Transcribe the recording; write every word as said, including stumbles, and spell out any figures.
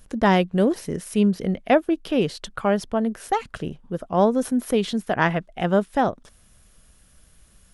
The diagnosis seems in every case to correspond exactly with all the sensations that I have ever felt.